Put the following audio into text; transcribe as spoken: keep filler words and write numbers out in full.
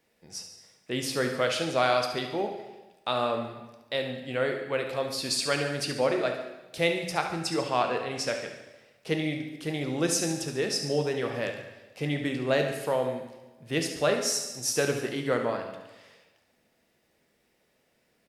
These three questions I ask people, um, and you know, when it comes to surrendering into your body, like, can you tap into your heart at any second? Can you can you listen to this more than your head? Can you be led from this place instead of the ego mind?